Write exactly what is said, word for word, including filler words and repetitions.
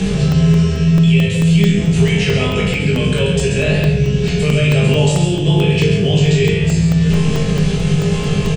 Yet few preach about the kingdom of God today, for they have lost all knowledge of what it is.